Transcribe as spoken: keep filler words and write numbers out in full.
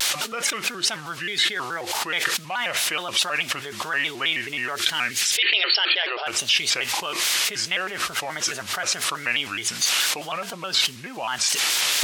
Let's go through some reviews here real quick. Maya Phillips, writing for the Gray Lady of the New York Times. Speaking of Santiago Hudson, she said, quote, his narrative performance is impressive for many reasons, but one of the most nuanced